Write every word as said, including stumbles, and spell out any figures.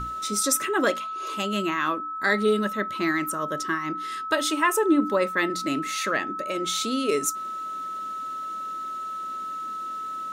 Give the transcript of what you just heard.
She's just kind of like hanging out, arguing with her parents all the time. But she has a new boyfriend named Shrimp, and she is